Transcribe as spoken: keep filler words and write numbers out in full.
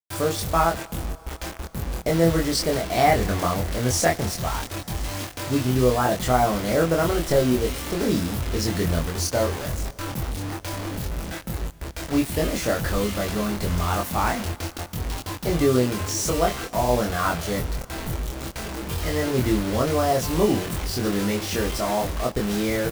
first spot, and then we're just going to add an amount in the second spot. We can do a lot of trial and error, but I'm going to tell you that three is a good number to start with. We finish our code by going to Modify and doing Select All in Object, and then we do one last move so that we make sure it's all up in the air